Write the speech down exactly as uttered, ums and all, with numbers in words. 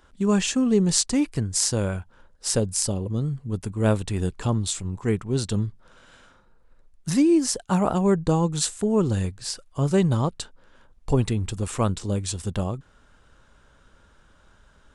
"You are surely mistaken, sir," said Solomon, with the gravity that comes from great wisdom. "These are our dog's forelegs, are they not?" pointing to the front legs of the dog.